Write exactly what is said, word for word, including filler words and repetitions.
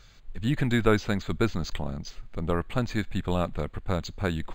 If you can do those things for business clients, then there are plenty of people out there prepared to pay you